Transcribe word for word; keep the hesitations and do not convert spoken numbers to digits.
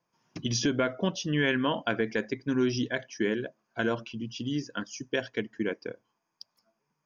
Il se bat continuellement avec la technologie actuelle alors qu'il utilise un supercalculateur.